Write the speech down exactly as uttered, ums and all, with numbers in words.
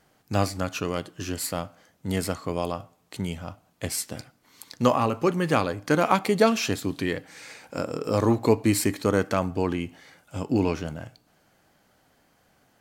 naznačovať, že sa nezachovala kniha Ester. No ale poďme ďalej. Teda aké ďalšie sú tie e, rukopisy, ktoré tam boli e, uložené?